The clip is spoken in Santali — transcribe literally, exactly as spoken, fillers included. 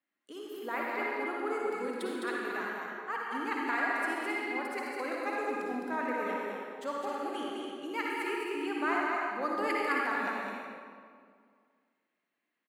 ᱤᱧ ᱯᱷᱞᱟᱭᱤᱴ ᱨᱮ ᱯᱩᱨᱟᱹᱯᱩᱨᱤ ᱫᱷᱳᱨᱡᱳᱧ ᱟᱫ ᱞᱮᱫᱟ ᱟᱨ ᱤᱧᱟᱹᱜ ᱛᱟᱭᱚᱢ ᱥᱤᱴ ᱨᱮᱱ ᱦᱚᱲ ᱥᱮᱫ ᱠᱚᱭᱚᱜ ᱠᱟᱛᱮᱧ ᱫᱷᱚᱢᱠᱟᱣ ᱞᱮᱫᱮᱭᱟ ᱡᱚᱠᱷᱚᱱ ᱩᱱᱤ ᱤᱧᱟᱹᱜ ᱥᱤᱴ ᱤᱭᱟᱹ ᱵᱟᱭ ᱵᱚᱱᱫᱚᱭᱮᱫ ᱠᱟᱱ ᱛᱟᱦᱮᱸᱫ ᱾